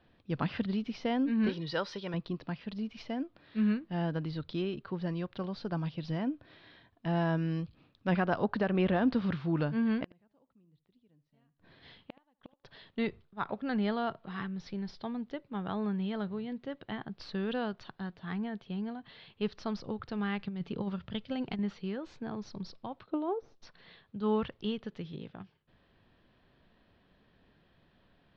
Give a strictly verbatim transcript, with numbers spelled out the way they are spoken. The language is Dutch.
Je mag verdrietig zijn. Mm-hmm. Tegen jezelf zeggen, mijn kind mag verdrietig zijn. Mm-hmm. Uh, dat is oké, okay. Ik hoef dat niet op te lossen, dat mag er zijn. Um, dan gaat dat ook daar meer ruimte voor voelen. Mm-hmm. En dan gaat dat ook minder triggerend zijn. Ja, dat klopt. Nu, wat ook een hele, ah, misschien een stomme tip, maar wel een hele goede tip. Hè. Het zeuren, het, het hangen, het jengelen, heeft soms ook te maken met die overprikkeling en is heel snel soms opgelost door eten te geven.